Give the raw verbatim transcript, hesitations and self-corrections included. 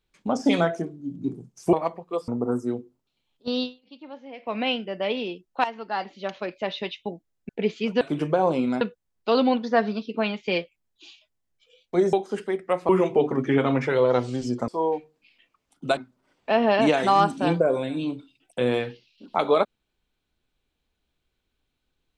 Mas assim, né? Que fui lá porque eu sou no Brasil. E o que, que você recomenda daí? Quais lugares você já foi que você achou, tipo, precisa, Aqui de Belém, né? todo mundo precisa vir aqui conhecer? Pois um pouco suspeito pra falar. Fuja um pouco do que geralmente a galera visita. Sou da... Aham, E aí, em Nossa. Belém, é, agora